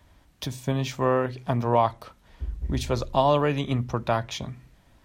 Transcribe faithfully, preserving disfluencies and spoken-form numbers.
to finish work on the rock, which was already in production.